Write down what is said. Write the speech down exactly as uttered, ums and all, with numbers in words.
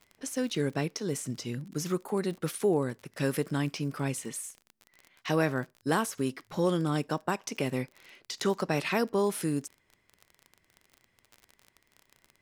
The episode you're about to listen to was recorded before the covid nineteen crisis. However, last week Paul and I got back together to talk about how Bowl Foods